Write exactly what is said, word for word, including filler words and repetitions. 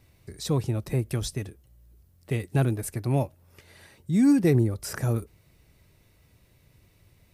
商品を提供しているってなるんですけども、ユーデミを使う